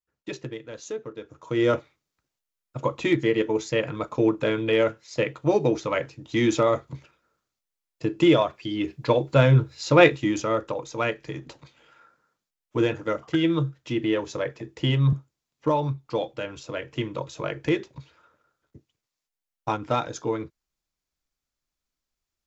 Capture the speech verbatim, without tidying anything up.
just to make this super duper clear, I've got two variables set in my code down there. Set global selected user to D R P dropdown select user dot selected. We then have our team, G B L selected team from dropdown select team dot selected. And that is going